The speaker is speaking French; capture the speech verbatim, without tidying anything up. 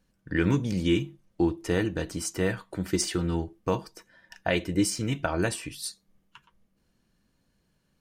Le mobilier, autels, baptistères, confessionnaux, portes, a été dessiné par Lassus.